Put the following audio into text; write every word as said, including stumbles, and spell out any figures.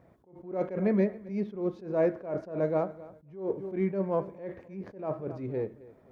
को पूरा करने में तीस रोज से ज़ायद का अरसा लगा, जो फ्रीडम ऑफ एक्ट की खिलाफ वर्जी है।